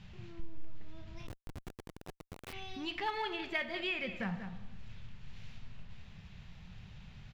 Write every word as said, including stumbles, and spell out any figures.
Никому нельзя довериться.